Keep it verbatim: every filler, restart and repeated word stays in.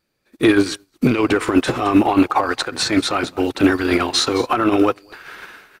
is no different um, on the car. It's got the same size bolt and everything else. So I don't know what